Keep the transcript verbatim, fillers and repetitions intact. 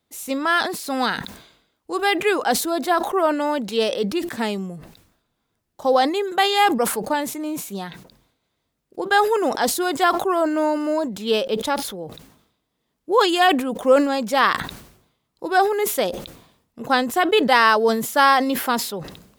Sima nson a wobɛduru asuogya koro no deɛ edi kan mu. Kɔ w'anim bɛyɛ borɔfo kwansin nsia. Wobɛhunu asuogya koro no mu deɛ etwa toɔ. Woyɛ aduru kuro no agya a, wobɛhunu sɛ nkwanta bi da wo nsa nifa so.